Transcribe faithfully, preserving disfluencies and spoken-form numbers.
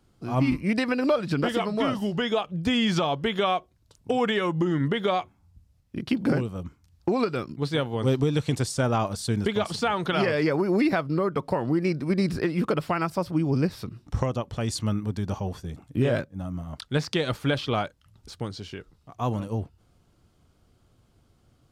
Um, you, you didn't even acknowledge them. That's big even up worse. Google, big up Deezer, big up Audio Boom, big up. You keep going. All of them. All of them. What's the other one? We're, we're looking to sell out as soon as big possible. Big up SoundCloud. Yeah, yeah. We we have no decorum. We need we need. If you've got to finance us, we will listen. Product placement. We'll do the whole thing. Yeah. No matter. Let's get a Fleshlight sponsorship. I want it all.